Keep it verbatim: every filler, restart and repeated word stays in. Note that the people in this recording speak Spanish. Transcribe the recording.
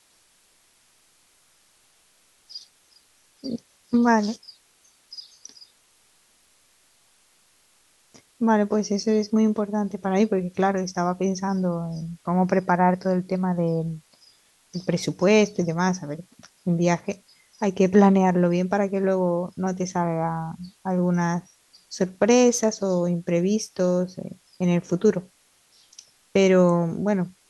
Vale, vale, pues eso es muy importante para mí porque claro, estaba pensando en cómo preparar todo el tema del, del presupuesto y demás. A ver, un viaje hay que planearlo bien para que luego no te salga algunas sorpresas o imprevistos eh, en el futuro. Pero bueno.